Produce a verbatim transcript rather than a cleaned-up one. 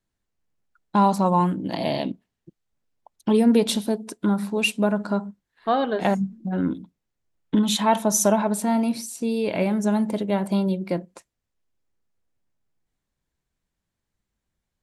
اه طبعا. آه، اليوم بيتشفط مفهوش بركة. خالص. آم، مش عارفة الصراحة، بس أنا نفسي أيام زمان ترجع تاني بجد.